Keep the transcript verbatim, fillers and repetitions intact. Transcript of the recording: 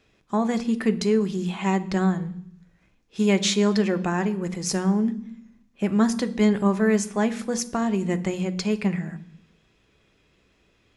All that he could do he had done. He had shielded her body with his own. It must have been over his lifeless body that they had taken her.